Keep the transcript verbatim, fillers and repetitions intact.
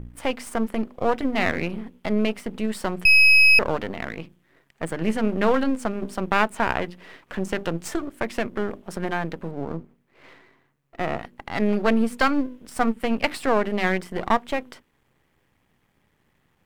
takes something ordinary and makes it do something extraordinary. Altså ligesom Nolan, som, som bare tager et koncept om tid, for eksempel, og så vender han det på hovedet. Uh, and when he's done something extraordinary to the object,